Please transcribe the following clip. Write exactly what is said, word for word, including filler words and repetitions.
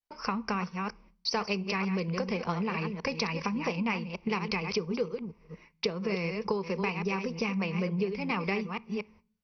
khó coi. Sao em trai mình có thể ở lại cái trại vắng vẻ này làm trại chủ được? Trở về cô phải bàn giao với cha mẹ mình như thế nào đây?